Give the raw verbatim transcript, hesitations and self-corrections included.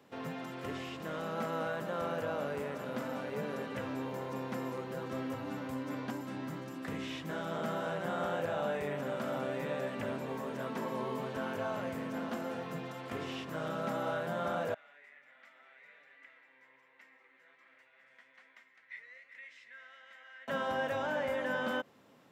कृष्णा नारायणाय नमो नमः। कृष्णा नारायणाय नमो नमो नारायणाय। कृष्णा नारायणाय हे कृष्णा नारायण।